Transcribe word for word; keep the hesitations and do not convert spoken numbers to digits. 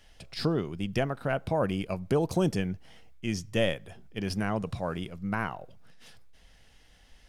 True, the Democrat Party of Bill Clinton is dead. It is now the party of Mao.